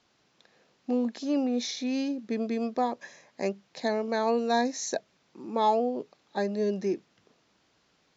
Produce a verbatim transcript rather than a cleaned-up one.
Mugi Meshi Bibimbap and Caramelized Maui Onion Dip